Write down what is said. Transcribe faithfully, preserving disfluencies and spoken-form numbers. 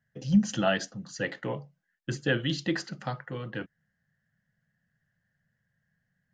Der Dienstleistungssektor ist der wichtigste Faktor der